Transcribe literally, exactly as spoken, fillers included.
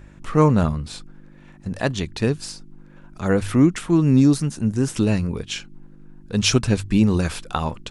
Pronouns and adjectives are a fruitful nuisance in this language and should have been left out.